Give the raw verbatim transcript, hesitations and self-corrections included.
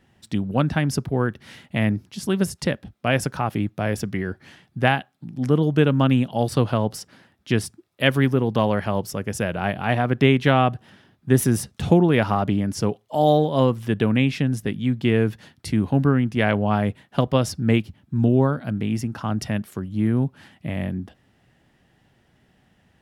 do one-time support and just leave us a tip. Buy us a coffee, buy us a beer. That little bit of money also helps. Just every little dollar helps. Like I said, I, I have a day job. This is totally a hobby. And so all of the donations that you give to Homebrewing D I Y help us make more amazing content for you. And